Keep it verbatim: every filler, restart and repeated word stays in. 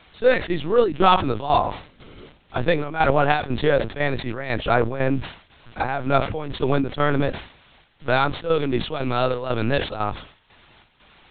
Six, he's really dropping the ball. I think no matter what happens here at the Fantasy Ranch, I win. I have enough points to win the tournament, but I'm still going to be sweating my other eleven nips off.